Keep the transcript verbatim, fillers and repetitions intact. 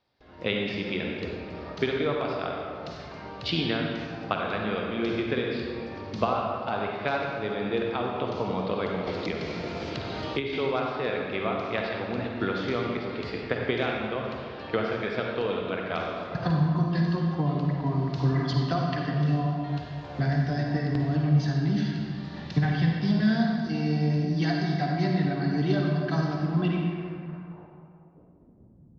e incipiente. Pero ¿qué va a pasar? China, para el año dos mil veintitrés, va a dejar de vender autos con motor de combustión. Eso va a hacer que, va, que haya como una explosión que, que se está esperando, que va a hacer crecer todos los mercados. Estamos muy contentos con, con, con los resultados que ha tenido la venta de este modelo Nissan Leaf en Argentina eh, y, y también en la mayoría de los mercados latinoamericanos.